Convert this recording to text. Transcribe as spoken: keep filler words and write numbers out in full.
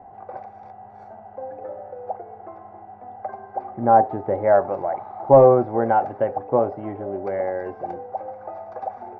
Not just a hair, but like clothes. We're not the type of clothes he usually wears, and